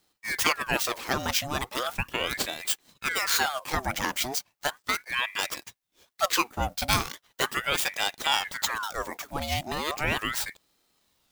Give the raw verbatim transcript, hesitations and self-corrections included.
You're telling yourself how much you want to pay for credit cards. You're not selling coverage options that fit your budget. Get your quote today at progressive dot com to turn over twenty-eight million drivers.